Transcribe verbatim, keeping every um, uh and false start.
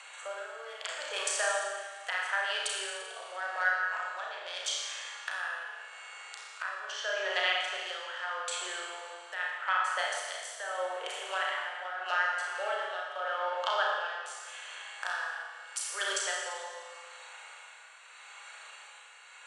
photo and everything. So that's how you do a watermark on one image. Um, I will show you in the next video how to that process. So if you want to add a watermark to more than one photo all at once, um, it's really simple.